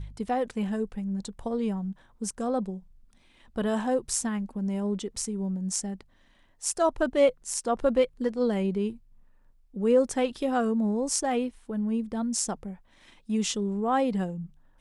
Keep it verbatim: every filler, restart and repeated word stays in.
devoutly hoping that Apollyon was gullible. But her hopes sank when the old gypsy woman said, "Stop a bit, stop a bit, little lady. We'll take you home all safe when we've done supper. You shall ride home.